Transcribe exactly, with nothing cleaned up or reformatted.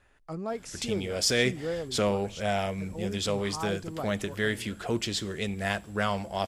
for Team U S A. So um, you know, there's always the, the point that very few coaches who are in that realm